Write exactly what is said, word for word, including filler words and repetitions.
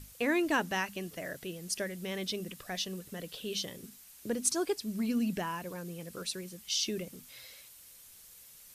Aaron got back in therapy and started managing the depression with medication, but it still gets really bad around the anniversaries of his shooting.